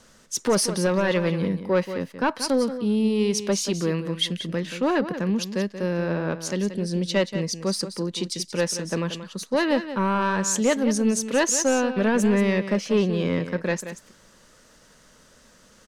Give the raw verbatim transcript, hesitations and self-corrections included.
способ заваривания кофе в капсулах. И спасибо им, в общем-то, большое, потому что это абсолютно замечательный способ получить эспрессо в домашних условиях. А следом за Неспрессо разные кофейни как раз